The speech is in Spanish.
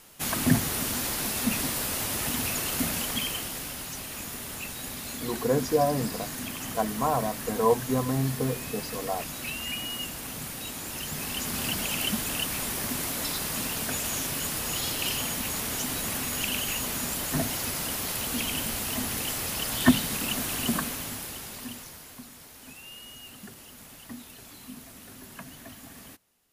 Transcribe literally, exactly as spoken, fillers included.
Lucrecia entra, calmada pero obviamente desolada.